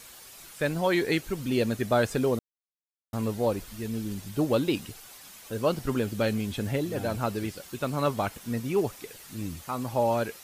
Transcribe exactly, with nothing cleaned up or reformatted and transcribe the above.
Sen har ju, är ju problemet i Barcelona han har varit genuint dålig. Det var inte problemet i Bayern München heller, där han hade vissa, utan han har varit medioker. Mm. Han har